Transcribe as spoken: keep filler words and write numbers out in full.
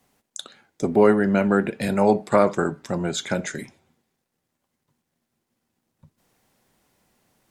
The boy remembered an old proverb from his country.